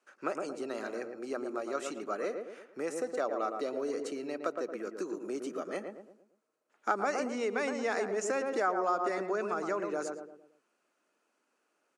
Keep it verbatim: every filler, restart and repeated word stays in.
မအင်ဂျင်နီယာလည်းမီယာမီမှာရောက်ရှိနေပါတယ်မဲဆက်ကြဝလာပြန်ပွဲရဲ့အခြေအနေနဲ့ပတ်သက်ပြီးတော့သူ့ကိုမေးကြည့်ပါမယ်အမအင်ဂျင်မအင်ဂျင်ယာအဲ့မဲဆက်ကြဝလာပြန်ပွဲမှာရောက်နေတာ